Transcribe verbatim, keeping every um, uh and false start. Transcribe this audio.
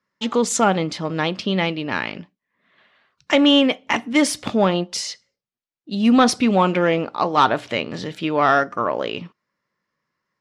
son until nineteen ninety-nine. I mean, at this point, you must be wondering a lot of things if you are a girly.